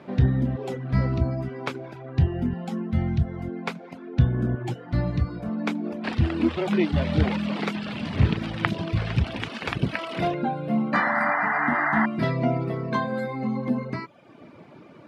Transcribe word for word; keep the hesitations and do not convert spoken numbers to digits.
Управление голосом.